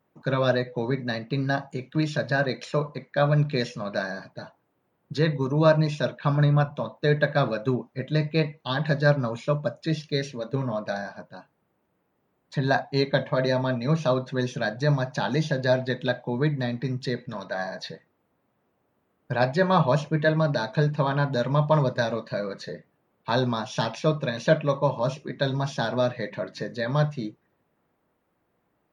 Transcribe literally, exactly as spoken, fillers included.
શુક્રવારે કોવિડ નાઇન્ટીનના એકવીસ હજાર એકસો એકાવન કેસ નોંધાયા હતા, જે ગુરુવારની સરખામણીમાં તોતેર ટકા વધુ એટલે કે આઠ હજાર નવસો પચીસ કેસ વધુ નોંધાયા હતા. છેલ્લા એક અઠવાડિયામાં ન્યૂ સાઉથ વેલ્સ રાજ્યમાં ચાલીસ હજાર જેટલા કોવિડ નાઇન્ટીન ચેપ નોંધાયા છે. રાજ્યમાં હોસ્પિટલમાં દાખલ થવાના દરમાં પણ વધારો થયો છે. હાલમાં સાતસો ત્રેસઠ લોકો હોસ્પિટલમાં સારવાર હેઠળ છે, જેમાંથી